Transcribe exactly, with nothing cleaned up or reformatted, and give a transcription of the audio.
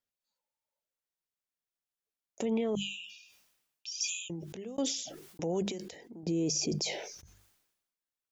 Поняла. Семь плюс будет десять.